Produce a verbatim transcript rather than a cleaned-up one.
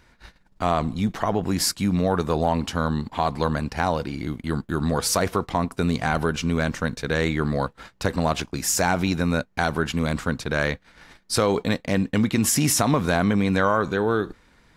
um, you probably skew more to the long-term hodler mentality. You, you're, you're more cypherpunk than the average new entrant today. You're more technologically savvy than the average new entrant today. So, and, and, and we can see some of them. I mean, there are, there were,